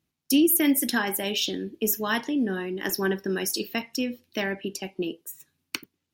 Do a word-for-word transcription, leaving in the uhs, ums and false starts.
Desensitization is widely known as one of the most effective therapy techniques.